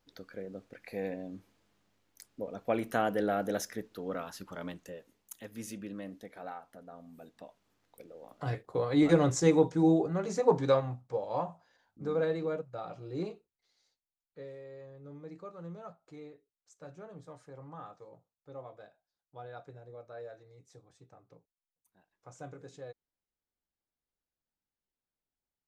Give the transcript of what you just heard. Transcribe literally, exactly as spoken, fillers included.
credo, perché boh, la qualità della, della scrittura sicuramente è visibilmente calata da un bel po'. Quello è Ecco, io non seguo più, non li seguo più da un po', mm, dovrei riguardarli. E non mi ricordo nemmeno a che stagione mi sono fermato, però vabbè, vale la pena riguardare all'inizio così tanto eh. fa sempre piacere.